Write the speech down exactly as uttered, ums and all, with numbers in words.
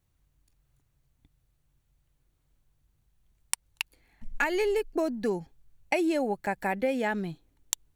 Alilikpo do eye wòkaka ɖe yame.